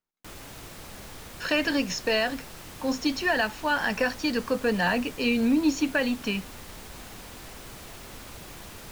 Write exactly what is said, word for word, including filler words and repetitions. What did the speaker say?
Frederiksberg constitue à la fois un quartier de Copenhague et une municipalité.